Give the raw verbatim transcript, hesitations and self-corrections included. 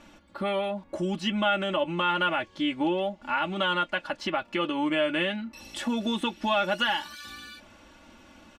그 고집 많은 엄마 하나 맡기고 아무나 하나 딱 같이 맡겨 놓으면은 초고속 부하 가자.